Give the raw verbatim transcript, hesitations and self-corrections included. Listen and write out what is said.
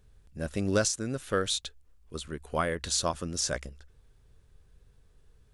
Nothing less than the first was required to soften the second.